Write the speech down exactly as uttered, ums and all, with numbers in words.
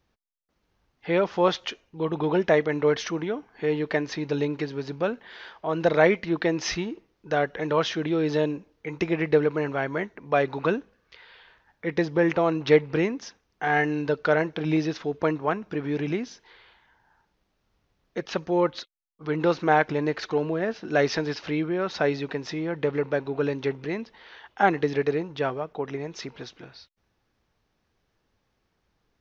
Here first go to Google, type Android Studio. Here you can see the link is visible. On the right you can see that Android Studio is an integrated development environment by Google. It is built on JetBrains and the current release is four point one preview release. It supports Windows, Mac, Linux, Chrome O S. License is freeware. Size you can see here, developed by Google and JetBrains, and it is written in Java, Kotlin and C plus plus.